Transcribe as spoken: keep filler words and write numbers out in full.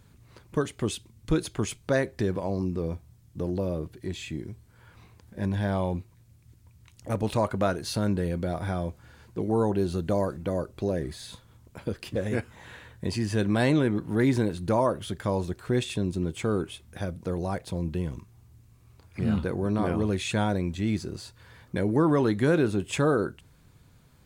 puts, pers- puts perspective on the, the love issue, and how I will talk about it Sunday about how the world is a dark, dark place. Okay. Yeah. And she said mainly the reason it's dark is because the Christians in the church have their lights on dim. Yeah. That we're not yeah. really shining Jesus. Now, we're really good as a church